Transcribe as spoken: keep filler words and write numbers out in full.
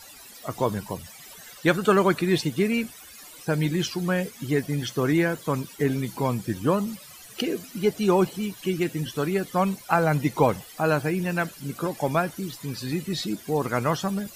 Ακόμη, ακόμη. Γι' αυτό το λόγο, κυρίες και κύριοι, θα μιλήσουμε για την ιστορία των ελληνικών τυριών και γιατί όχι και για την ιστορία των αλλαντικών. Αλλά θα είναι ένα μικρό κομμάτι στην συζήτηση που οργανώσαμε